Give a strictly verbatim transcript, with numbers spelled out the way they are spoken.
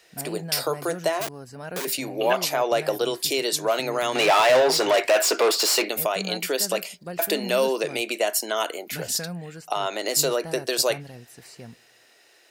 to interpret that, but if you watch how, like, a little kid is running around the aisles and, like, that's supposed to signify interest, like, you have to know that maybe that's not interest. Um, and, and so, like, the, there's, like,